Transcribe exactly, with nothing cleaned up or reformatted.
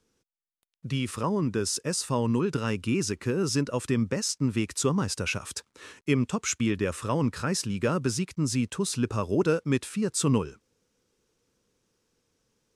Die Frauen des S V null drei Geseke sind auf dem besten Weg zur Meisterschaft. Im Topspiel der Frauen-Kreisliga besiegten sie TuS Lipperode mit vier zu null.